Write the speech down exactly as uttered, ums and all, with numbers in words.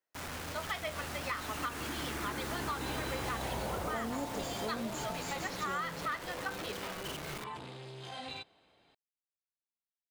แล้วใครใจมันจะอยากมาพักที่นี่คะในเมื่อตอนนี้มันบริการดีมากๆสั่งเซอร์วิสไปก็ช้าชาร์จเงินก็ผิด